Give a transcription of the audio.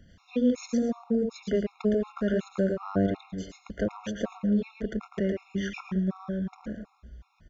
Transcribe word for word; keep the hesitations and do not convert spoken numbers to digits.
Я не смогу тебя долго разговаривать, потому что мне будут слишком много.